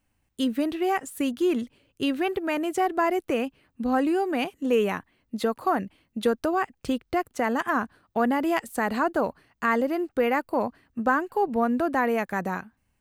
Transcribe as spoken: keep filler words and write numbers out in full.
Event ᱨᱮᱭᱟᱜ ᱥᱤᱜᱤᱞ event manager ᱵᱟᱨᱮᱛᱮ ᱵᱷᱚᱞᱤᱭᱩᱢᱼᱮ ᱞᱟᱹᱭᱟ ᱡᱚᱠᱷᱚᱱ ᱡᱚᱛᱚᱣᱟᱜ ᱴᱷᱤᱠᱴᱷᱟᱠ ᱪᱟᱞᱟᱜᱼᱟ ᱚᱱᱟ ᱨᱮᱭᱟᱜ ᱥᱟᱨᱦᱟᱣ ᱫᱚ ᱟᱞᱮᱨᱮᱱ ᱯᱮᱲᱟ ᱠᱚ ᱵᱟᱝ ᱠᱚ ᱵᱚᱱᱫᱚ ᱫᱟᱲᱮ ᱟᱠᱟᱫᱟ ᱾